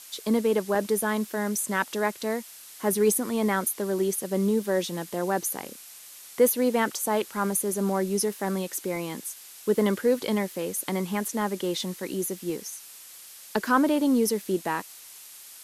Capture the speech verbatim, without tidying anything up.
Innovative web design firm SnapDirector has recently announced the release of a new version of their website. This revamped site promises a more user-friendly experience, with an improved interface and enhanced navigation for ease of use. Accommodating user feedback,